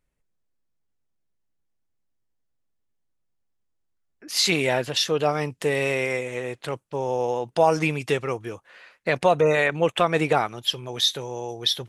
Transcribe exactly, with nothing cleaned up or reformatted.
Sì, è assolutamente troppo un po' al limite proprio. È un po' ade molto americano insomma questo questo